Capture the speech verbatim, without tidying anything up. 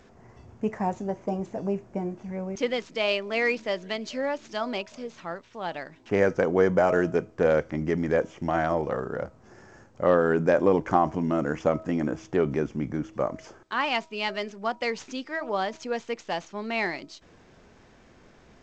because of the things that we've been through. To this day, Larry says Ventura still makes his heart flutter. She has that way about her that uh, can give me that smile or, uh, or that little compliment or something, and it still gives me goosebumps. I asked the Evans what their secret was to a successful marriage.